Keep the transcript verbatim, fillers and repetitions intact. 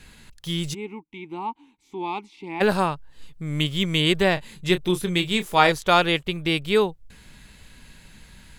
की जे रुट्टी दा सोआद शैल हा, मिगी मेद ऐ जे तुस मिगी पंज स्टार रेटिंग देगेओ।